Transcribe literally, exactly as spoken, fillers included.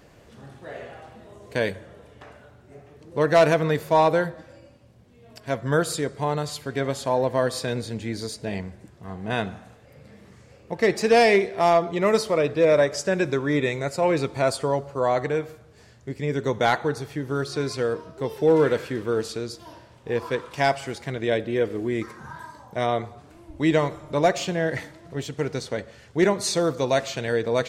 Okay. Lord God, Heavenly Father, have mercy upon us. Forgive us all of our sins in Jesus' name. Amen. Okay, today, um, you notice what I did. I extended the reading. That's always a pastoral prerogative. We can either go backwards a few verses or go forward a few verses if it captures kind of the idea of the week. Um, we don't, the lectionary, we should put it this way. We don't serve the lectionary. The